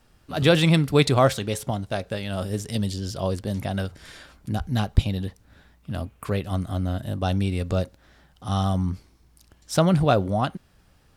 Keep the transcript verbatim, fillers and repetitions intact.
I'm judging him way too harshly based upon the fact that, you know, his image has always been kind of not not painted, you know, great on on the by media. But um, someone who I want